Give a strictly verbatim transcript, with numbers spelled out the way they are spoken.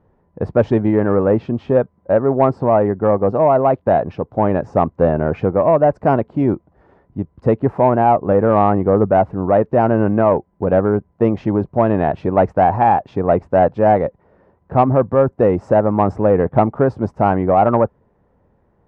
especially if you're in a relationship, every once in a while your girl goes, oh, I like that, and she'll point at something, or she'll go, oh, that's kind of cute. You take your phone out later on, you go to the bathroom, write down in a note whatever thing she was pointing at. She likes that hat, she likes that jacket. Come her birthday seven months later, come Christmas time, you go, I don't know what